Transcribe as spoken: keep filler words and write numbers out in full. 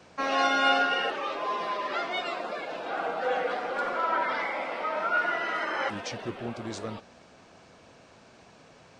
cinque punti di svantaggio.